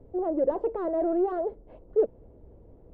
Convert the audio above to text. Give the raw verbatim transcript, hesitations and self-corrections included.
หล่อนหยุดราชการนะรู้หรือยังหยุด